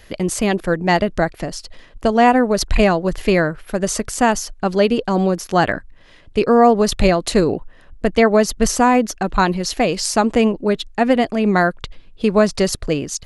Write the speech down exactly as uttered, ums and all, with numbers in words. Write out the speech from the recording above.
and Sandford met at breakfast. The latter was pale with fear for the success of Lady Elmwood's letter. The Earl was pale too, but there was besides upon his face something which evidently marked he was displeased.